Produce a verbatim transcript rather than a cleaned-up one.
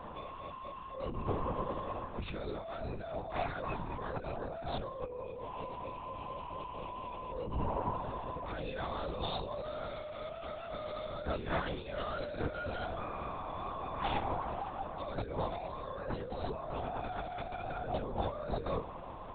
أشهد أن محمدا رسول الله حي على الصلاة حي على الفلاح قد قامت الصلاة